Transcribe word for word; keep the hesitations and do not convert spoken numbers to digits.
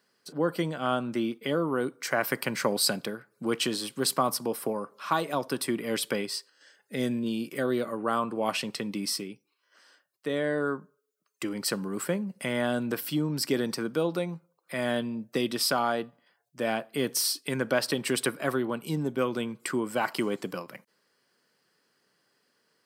working on the Air Route Traffic Control Center, which is responsible for high-altitude airspace in the area around Washington, D C They're doing some roofing, and the fumes get into the building, and they decide that it's in the best interest of everyone in the building to evacuate the building.